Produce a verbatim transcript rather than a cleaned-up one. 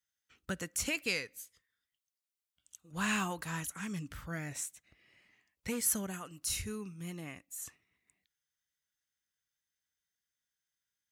But the tickets, wow, guys, I'm impressed. They sold out in two minutes.